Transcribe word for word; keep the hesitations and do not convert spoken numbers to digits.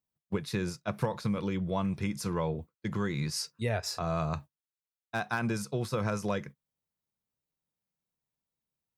which is approximately one pizza roll degrees. Yes. Uh, and is also has like